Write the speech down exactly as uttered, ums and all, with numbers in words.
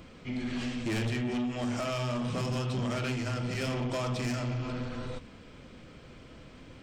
يجب المحافظة عليها في أوقاتها